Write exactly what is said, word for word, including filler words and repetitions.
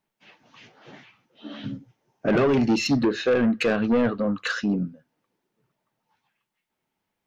Alors il décide de faire une carrière dans le crime.